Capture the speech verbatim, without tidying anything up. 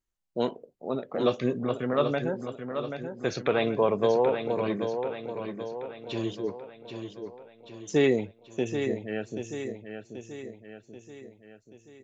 Un- un- los, pri- los primeros Los, prim- meses los primeros meses se super se engordó super horrible. engordó, horrible. Yo dije, yo dije, yo dije, sí, sí, sí, sí, sí, ella sí, sí, sí, ella sí, sí, sí, ella sí, sí, sí, ella sí, sí.